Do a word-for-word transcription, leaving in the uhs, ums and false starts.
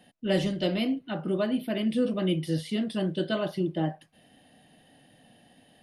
L'Ajuntament aprovà diferents urbanitzacions en tota la ciutat.